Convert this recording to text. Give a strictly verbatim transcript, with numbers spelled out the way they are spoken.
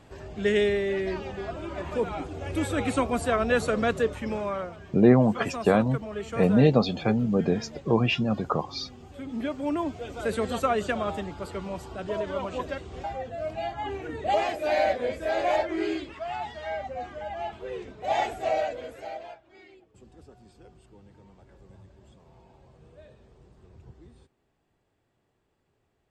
Les... Tous ceux qui sont concernés se mettent et puis mon... Euh, Léon Cristiani est né dans une famille modeste, originaire de Corse. Mieux pour nous, c'est surtout ça ici à Martinique, parce que mon stade est vraiment cher.